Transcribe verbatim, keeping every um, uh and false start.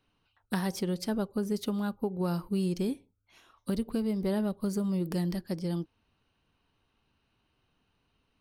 Aha kiro ky'abakozi eky'omwaka ogwahwire, orikwebembera abakozi omu Uganda akagira ngu